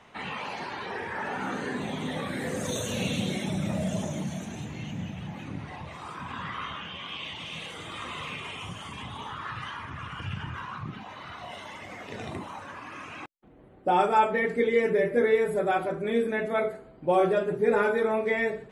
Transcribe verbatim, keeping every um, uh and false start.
ताजा अपडेट के लिए देखते रहिए सदाकत न्यूज नेटवर्क। बहुत जल्द फिर हाजिर होंगे।